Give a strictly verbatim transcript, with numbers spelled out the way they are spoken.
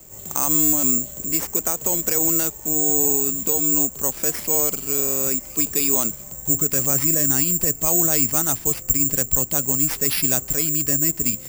Am discutat-o împreună cu domnul profesor Puică Ion. Cu câteva zile înainte, Paula Ivan a fost printre protagoniste și la trei mii de metri,